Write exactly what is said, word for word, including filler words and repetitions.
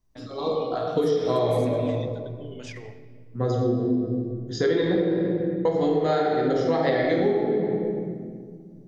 اخش في اه. سبيل انت تقوم بمشروع. مظبوط. في سبيل ان انت تشوفهم بقى المشروع هيعجبهم